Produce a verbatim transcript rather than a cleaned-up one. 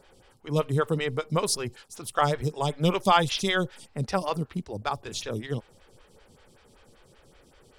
We'd love to hear from you, but mostly subscribe, hit like, notify, share, and tell other people about this show. You're going to